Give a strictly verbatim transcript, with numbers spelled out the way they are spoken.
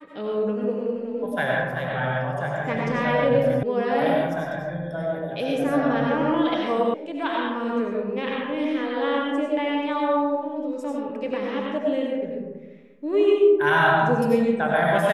Ừ, đúng đúng đúng đúng. Có phải phải bài nó chàng trai Chàng yêu trai cây, yêu, đúng rồi bài đấy. nó chàng trai yêu cây em Ê, thấy sao mà nó nó lại hợp cái đoạn mà kiểu Ngạn với Hà Lan chia tay nhau, rồi xong cái bài hát cất lên kiểu ui, à dùng mình. dạo này em có